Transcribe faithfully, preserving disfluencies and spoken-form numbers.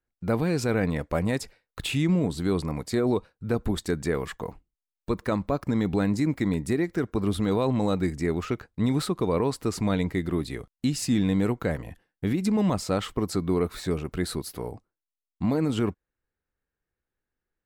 давая заранее понять, к чьему звездному телу допустят девушку. Под компактными блондинками директор подразумевал молодых девушек невысокого роста с маленькой грудью и сильными руками. Видимо, массаж в процедурах все же присутствовал. Менеджер